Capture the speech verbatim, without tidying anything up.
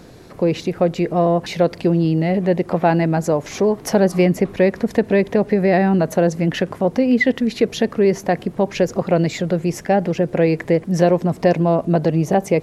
Jeśli chodzi o środki unijne dedykowane Mazowszu, coraz więcej projektów. Te projekty opiewają na coraz większe kwoty i rzeczywiście przekrój jest taki poprzez ochronę środowiska, duże projekty zarówno w termomodernizacji, jak